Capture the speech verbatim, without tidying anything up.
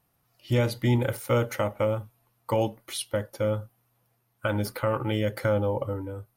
He has been a fur trapper, gold prospector, and is currently a kennel owner.